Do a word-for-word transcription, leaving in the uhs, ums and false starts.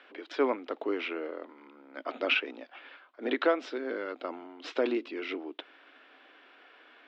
И в целом такое же отношение. Американцы там столетия живут.